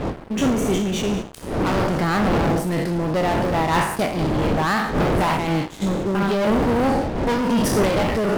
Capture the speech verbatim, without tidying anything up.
Čo myslíš, Miši? Ale tak áno, sme tu moderátora Rastia Ilieva, zahraničnú údelku, politickú redaktorku